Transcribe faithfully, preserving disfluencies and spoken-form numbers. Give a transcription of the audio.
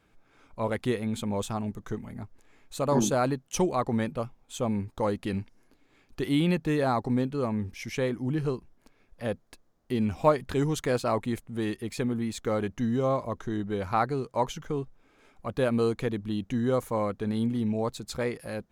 og regeringen, som også har nogle bekymringer. Så er der jo særligt to argumenter, som går igen. Det ene, det er argumentet om social ulighed, at en høj drivhusgasafgift vil eksempelvis gøre det dyrere at købe hakket oksekød, og dermed kan det blive dyrere for den enlige mor til tre at